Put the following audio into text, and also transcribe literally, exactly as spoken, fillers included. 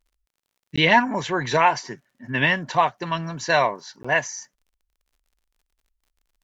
The animals were exhausted, and the men talked among themselves less.